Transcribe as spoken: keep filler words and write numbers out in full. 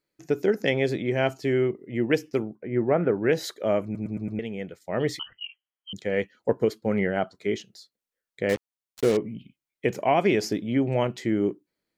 The third thing is that you have to, you risk the, you run the risk of getting into pharmacy, okay, or postponing your applications, okay? So it's obvious that you want to